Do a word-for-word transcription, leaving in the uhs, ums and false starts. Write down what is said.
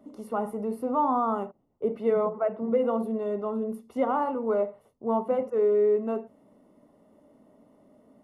qui sont assez décevants, hein. Et puis euh, on va tomber dans une, dans une spirale où, euh, où en fait euh, notre